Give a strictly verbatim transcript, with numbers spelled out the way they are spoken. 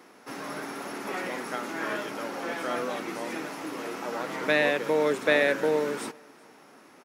Bad boys, bad boys.